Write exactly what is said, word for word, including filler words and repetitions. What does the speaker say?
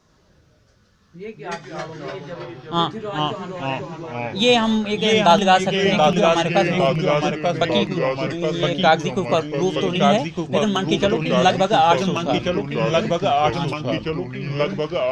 ये हम एक अंदाज लगा सकते हैं कि हमारे पास हमारे पास बाकी कागजी को प्रूफ तो नहीं है, लेकिन मान के चलो कि लगभग आठ सौ लगभग आठ सौ लगभग